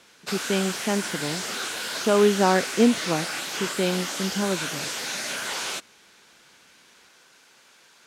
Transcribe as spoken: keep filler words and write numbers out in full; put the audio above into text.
to things sensible, so is our intellect to things intelligible.